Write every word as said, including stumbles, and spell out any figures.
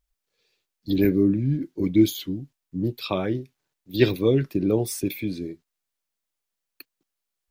Il évolue au-dessous, mitraille, virevolte et lance ses fusées.